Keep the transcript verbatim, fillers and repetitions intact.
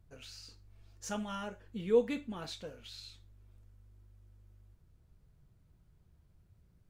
Some are yogic masters.